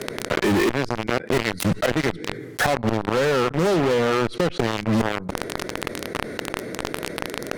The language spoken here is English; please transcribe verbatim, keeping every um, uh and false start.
it, it isn't. I think it's. I think it's probably rare, more rare, especially in more